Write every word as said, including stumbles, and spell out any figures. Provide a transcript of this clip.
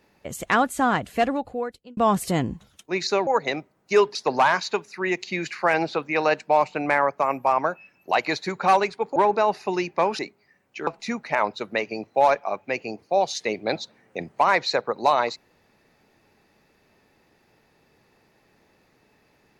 Outside federal court in Boston. Lisa, for him, guilt's the last of three accused friends of the alleged Boston Marathon bomber, like his two colleagues before, Robel Filippo, of two counts of making of making false statements in five separate lies.